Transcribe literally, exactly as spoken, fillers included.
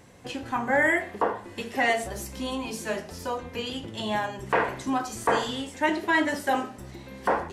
Cucumber, because the skin is uh, so big and too much seeds. Trying to find some